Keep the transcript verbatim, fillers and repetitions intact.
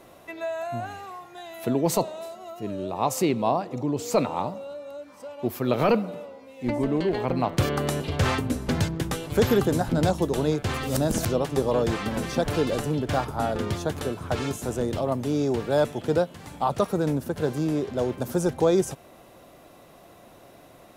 في الوسط في العاصمة يقولوا صنعاء، وفي الغرب يقولوا له غرناطة. فكرة إن احنا ناخد أغنية يا ناس جرت لي غرايب من الشكل القديم بتاعها للشكل الحديث زي الار ام بي والراب وكده، أعتقد إن الفكرة دي لو اتنفذت كويس